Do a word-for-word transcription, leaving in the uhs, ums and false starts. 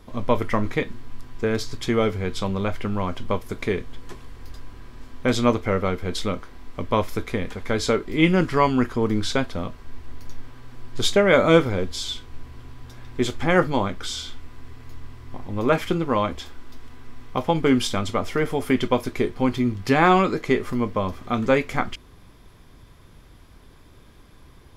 above a drum kit. There's the two overheads on the left and right above the kit. There's another pair of overheads, look, above the kit. Okay, so in a drum recording setup, the stereo overheads is a pair of mics on the left and the right, up on boom stands about three or four feet above the kit, pointing down at the kit from above, and they capture